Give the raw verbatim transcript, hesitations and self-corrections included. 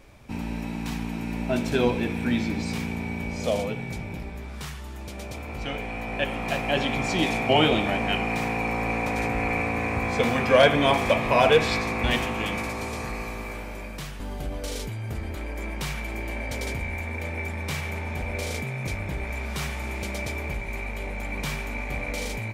until it freezes solid. So as you can see, it's boiling right now. So we're driving off the hottest nitrogen.